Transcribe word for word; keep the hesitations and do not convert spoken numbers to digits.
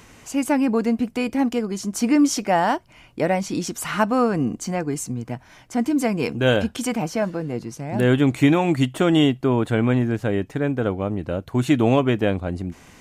세상의 모든 빅데이터 함께하고 계신 지금 시각 열한 시 이십사 분 지나고 있습니다. 전 팀장님, 네. 빅퀴즈 다시 한번 내주세요. 네, 요즘 귀농 귀촌이 또 젊은이들 사이의 트렌드라고 합니다. 도시 농업에 대한 관심.